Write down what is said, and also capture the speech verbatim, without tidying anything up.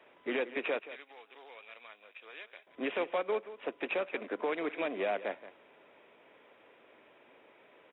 или отпечатки любого другого нормального человека не совпадут с отпечатками какого-нибудь маньяка.